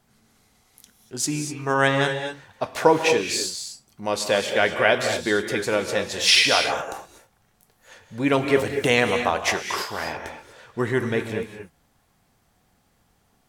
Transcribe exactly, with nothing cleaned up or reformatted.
Z Moran approaches mustache guy, grabs his beer, takes it out of his hand, and says, "Shut up. We don't give a damn about your crap. We're here to make an